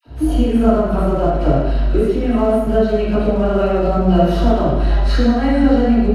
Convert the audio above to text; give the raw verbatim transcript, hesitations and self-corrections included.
Sekiz adam qaza tapdı. Öskümen қаласында және Катонға қарай ауданында үш адам, Шырнай Хажани